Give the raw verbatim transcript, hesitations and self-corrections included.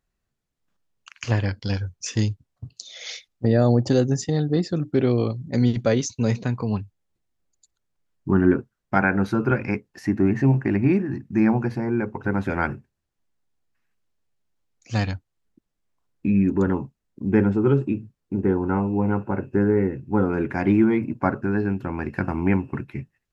Claro, claro, sí. Me llama mucho la atención el béisbol, pero en mi país no es tan común. Bueno, lo- para nosotros, eh, si tuviésemos que elegir, digamos que ese es el deporte nacional. Claro. Y bueno, de nosotros y de una buena parte de, bueno, del Caribe y parte de Centroamérica también, porque